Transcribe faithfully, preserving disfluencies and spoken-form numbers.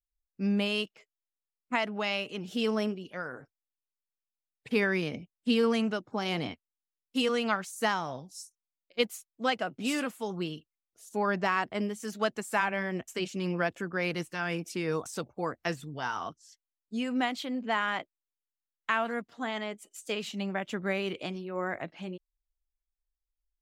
make headway in healing the earth, period. Healing the planet, healing ourselves. It's like a beautiful week for that. And this is what the Saturn stationing retrograde is going to support as well. You mentioned that outer planets stationing retrograde, in your opinion,